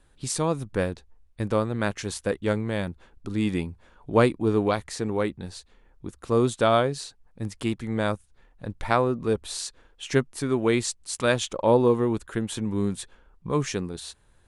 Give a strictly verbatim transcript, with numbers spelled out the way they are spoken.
He saw the bed, and on the mattress that young man, bleeding, white with a waxen whiteness, with closed eyes and gaping mouth and pallid lips, stripped to the waist, slashed all over with crimson wounds, motionless,